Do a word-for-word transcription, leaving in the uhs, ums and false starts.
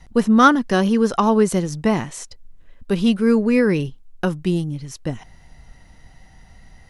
With Monica, he was always at his best, but he grew weary of being at his best.